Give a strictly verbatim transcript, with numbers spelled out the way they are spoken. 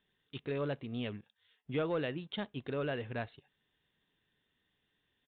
y creo la tiniebla. Yo hago la dicha y creo la desgracia.